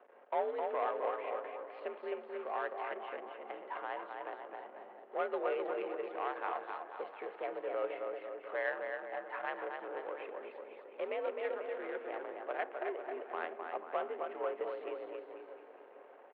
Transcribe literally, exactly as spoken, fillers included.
only for our worship, simply for our attention and time spent. One of the ways we do this in our house is through family devotion, prayer, and time with you worship music. It may look different for your family, but I pray that you find abundant joy this season